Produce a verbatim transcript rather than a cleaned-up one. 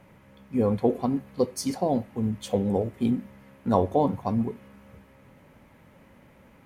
羊肚菌栗子湯伴松露片、牛肝菌末